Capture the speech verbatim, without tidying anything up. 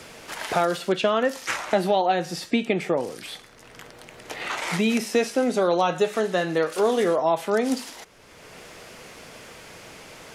power switch on it, as well as the speed controllers. These systems are a lot different than their earlier offerings,